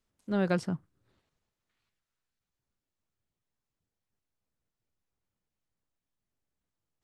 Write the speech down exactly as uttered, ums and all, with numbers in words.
No me calza.